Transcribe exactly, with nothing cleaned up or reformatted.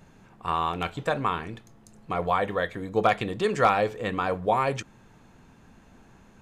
Uh, now keep that in mind. My Y directory, we go back into DIMM drive, and my Y